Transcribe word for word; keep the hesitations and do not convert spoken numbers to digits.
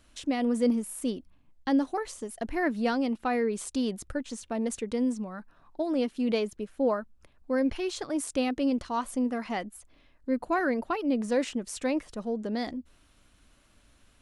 The man was in his seat, and the horses, a pair of young and fiery steeds purchased by Mister Dinsmore only a few days before, were impatiently stamping and tossing their heads, requiring quite an exertion of strength to hold them in.